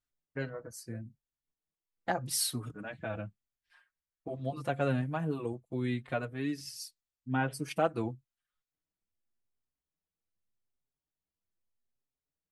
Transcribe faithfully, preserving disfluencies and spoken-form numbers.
Melhor assim. É absurdo, né, cara? O mundo tá cada vez mais louco e cada vez mais assustador.